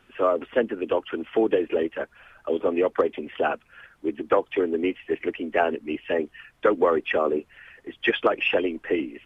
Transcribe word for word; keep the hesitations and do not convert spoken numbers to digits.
So I was sent to the doctor, and four days later, I was on the operating slab with the doctor and the anaesthetist looking down at me saying, "Don't worry, Charlie, it's just like shelling peas.